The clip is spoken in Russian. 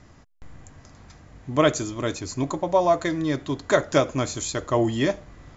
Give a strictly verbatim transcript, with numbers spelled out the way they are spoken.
Братец, братец, ну-ка побалакай мне тут, как ты относишься к АУЕ?